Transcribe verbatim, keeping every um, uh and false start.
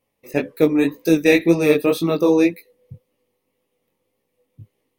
gymryd dyddiau gwyliau dros y Nadolig?